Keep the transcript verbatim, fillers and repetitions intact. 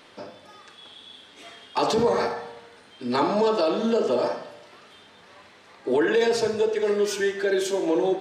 ಅಥವಾ ನಮ್ಮದಲ್ಲದ ಒಳ್ಳೆಯ ಸಂಗತಿಗಳನ್ನು ಸ್ವೀಕರಿಸುವ ಮನೋ